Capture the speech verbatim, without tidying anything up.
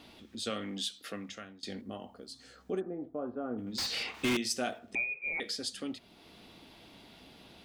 zones from transient markers. What it means by zones is that the X S twenty